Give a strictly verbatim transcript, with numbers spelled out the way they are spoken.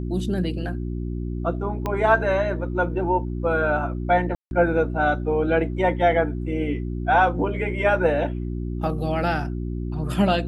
पूछना देखना। और तुमको याद है मतलब जब वो प- पैंट कर देता था तो लड़कियां क्या करती थी? आ, भूल के कि याद है? भगौड़ा। भगौड़ा